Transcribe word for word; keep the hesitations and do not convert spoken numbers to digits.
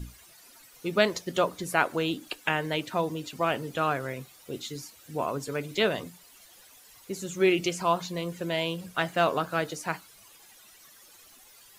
We went to the doctors that week and they told me to write in a diary, which is what I was already doing. This was really disheartening for me. I felt like I just had